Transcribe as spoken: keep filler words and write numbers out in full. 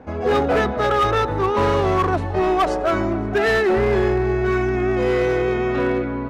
Y aunque perderé tu respuesta en ti,